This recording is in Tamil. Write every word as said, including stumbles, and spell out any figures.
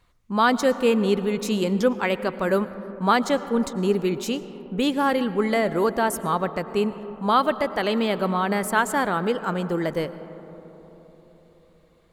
மாஞ்சகே நீர்வீழ்ச்சி என்றும் அழைக்கப்படும் மாஞ்சகுண்ட் நீர்வீழ்ச்சி பீகாரில் உள்ள ரோதாஸ் மாவட்டத்தின் மாவட்டத் தலைமையகமான சாசாராமில் அமைந்துள்ளது.